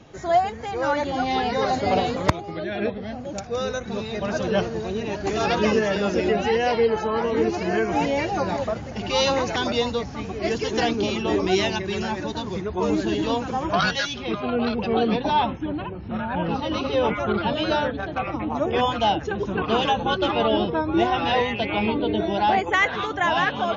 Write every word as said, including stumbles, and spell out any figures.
Suerte, no llegué. Puedo hablar con él. Por eso ya. No sé quién sea, venezolano, venezolano. Es que ellos están viendo, yo estoy tranquilo, me llegan a pedir una foto porque como soy yo. Yo le dije, ¿verdad? Yo le dije, amiga, ¿qué onda? Te doy la foto, pero déjame un tatuajito temporal. Pues haz tu trabajo.